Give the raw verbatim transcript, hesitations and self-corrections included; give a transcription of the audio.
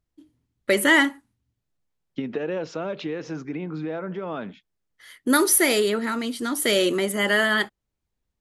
Pois é. Que interessante, esses gringos vieram de onde? Não sei, eu realmente não sei, mas era.